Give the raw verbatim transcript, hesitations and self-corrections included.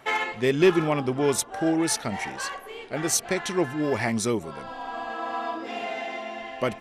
They live in one of the world's poorest countries, and the spectre of war hangs over them.